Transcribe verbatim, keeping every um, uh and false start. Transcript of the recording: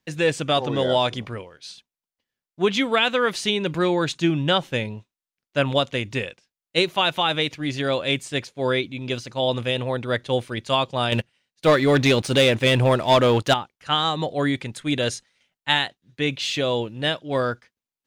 is this about oh, the Milwaukee yeah. Brewers. Would you rather have seen the Brewers do nothing than what they did? eight five five, eight three zero, eight six four eight. You can give us a call on the Van Horn Direct toll-free talk line. Start your deal today at van horn auto dot com, or you can tweet us at Big Show Network.